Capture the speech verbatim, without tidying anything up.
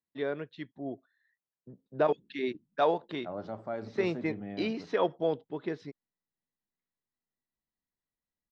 Olhando, tipo, dá ok, dá ok. Ela já faz o Você enten procedimento. esse é o ponto, porque assim